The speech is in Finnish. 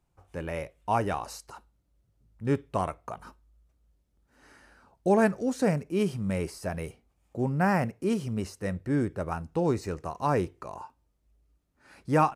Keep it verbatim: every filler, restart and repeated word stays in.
ajattelee ajasta. Nyt tarkkana. Olen usein ihmeissäni, kun näen ihmisten pyytävän toisilta aikaa. Ja